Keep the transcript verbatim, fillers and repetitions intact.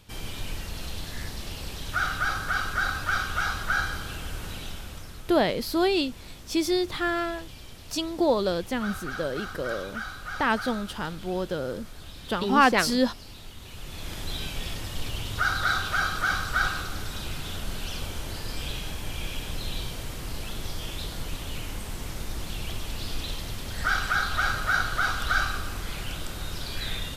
对，所以其实它经过了这样子的一个大众传播的转化之后，